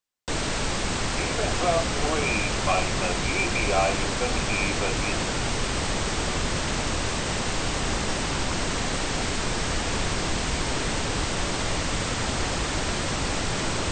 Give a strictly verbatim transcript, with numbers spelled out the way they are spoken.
Efo dweud mai na geiriau fy nhif yn hyn.